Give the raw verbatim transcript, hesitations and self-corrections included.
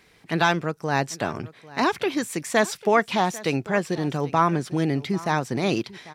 And I'm Brooke Gladstone. After his success forecasting President Obama's win in two thousand eight,